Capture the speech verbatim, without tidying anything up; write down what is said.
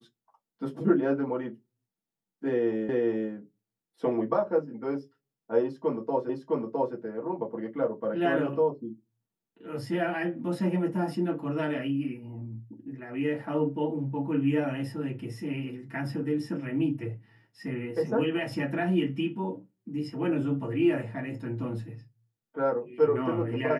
tus probabilidades de morir eh, eh, son muy bajas, entonces ahí es cuando todo, ahí es cuando todo se te derrumba, porque claro, ¿para qué valió Claro, todo? Sí, o sea, hay- vos sabés que me estás haciendo acordar ahí, eh, la había dejado un, po- un poco olvidada eso de que se, el cáncer de él se remite, se, se vuelve exacto, hacia atrás y el tipo dice, bueno, yo podría dejar esto entonces. claro, Y pero ¿qué es no, lo que él,